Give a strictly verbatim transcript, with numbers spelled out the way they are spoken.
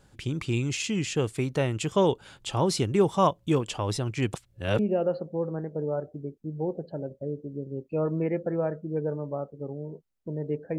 频频试射飞弹之后，朝鲜六号又朝向日本。ज़्यादा support मैंने परिवार की देखी, बहुत अच्छा लगता है ये चीजें देख के और मेरे परिवार की भी अगर मैं बात करूं उन्हें देखा